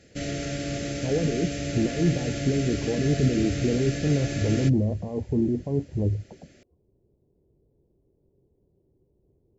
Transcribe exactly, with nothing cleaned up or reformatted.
Nowadays, non-biaxial recording to the declaration of blended law are fully functional.